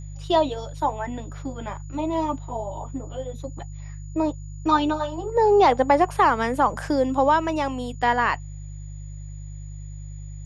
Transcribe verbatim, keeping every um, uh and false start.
เที่ยวเยอะสองวันหนึ่งคืนอะไม่น่าพอหนูก็เลยรู้สึกแบบน้อยน้อยน้อยนิดนึงอยากจะไปสักสามวันสองคืนเพราะว่ามันยังมีตลาด